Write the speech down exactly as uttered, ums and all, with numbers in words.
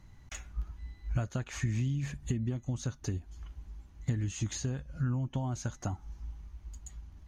L'attaque fut vive et bien concertée, et le succès longtemps incertain.